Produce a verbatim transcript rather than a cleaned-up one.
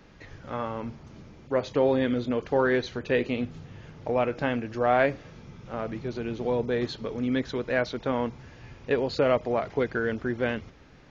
Um, Rust-Oleum is notorious for taking a lot of time to dry uh, because it is oil-based, but when you mix it with acetone, it will set up a lot quicker and prevent